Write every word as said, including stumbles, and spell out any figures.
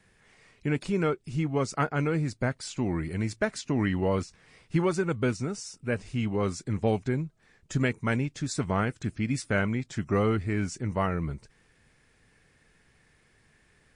You know, Keno, he was, I, I know his backstory, and his backstory was he was in a business that he was involved in to make money, to survive, to feed his family, to grow his environment.